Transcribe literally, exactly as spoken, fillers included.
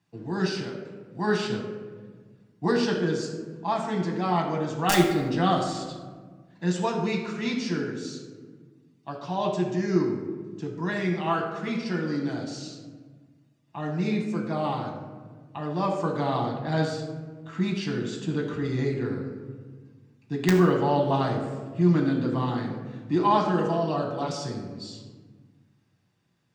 Worship, worship. Worship is offering to God what is right and just. It's what we creatures are called to do, to bring our creatureliness, our need for God, our love for God as creatures to the Creator, the giver of all life, human and divine, the author of all our blessings.